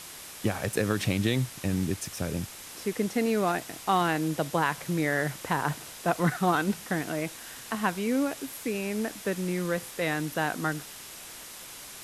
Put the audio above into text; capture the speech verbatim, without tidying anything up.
yeah, it's ever changing and it's exciting. To continue on, on the Black Mirror path that we're on currently, have you seen the new wristbands that Mark